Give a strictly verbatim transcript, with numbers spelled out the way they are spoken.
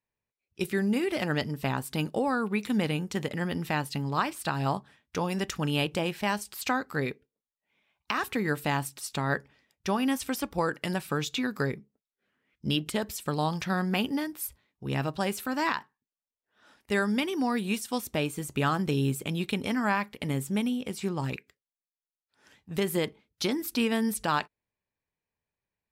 If you're new to intermittent fasting or recommitting to the intermittent fasting lifestyle, join the twenty-eight day Fast Start group. After your fast start, join us for support in the first year group. Need tips for long-term maintenance? We have a place for that. There are many more useful spaces beyond these, and you can interact in as many as you like. Visit jen stevens dot com